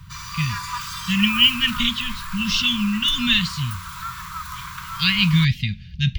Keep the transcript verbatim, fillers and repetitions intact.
Good. The New England Patriots will show no mercy. I agree with you. The